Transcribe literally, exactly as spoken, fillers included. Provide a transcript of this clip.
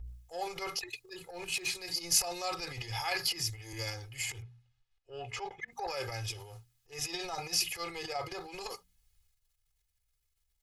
on dört yaşındaki, on üç yaşındaki insanlar da biliyor. Herkes biliyor yani düşün. O çok büyük olay bence bu. Ezel'in annesi Kör Melih abi de bunu